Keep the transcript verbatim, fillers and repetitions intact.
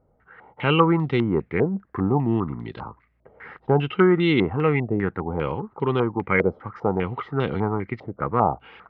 헬로윈 데이에 뜬 블루문입니다. 지난주 토요일이 헬로윈 데이였다고 해요. 코로나십구 바이러스 확산에 혹시나 영향을 끼칠까봐